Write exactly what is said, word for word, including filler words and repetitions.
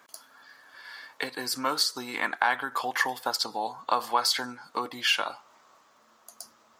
It is mostly an agricultural festival of western Odisha.